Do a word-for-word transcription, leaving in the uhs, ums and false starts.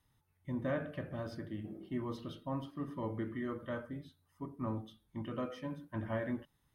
In that capacity, he was responsible for bibliographies, footnotes, introductions, and hiring translators.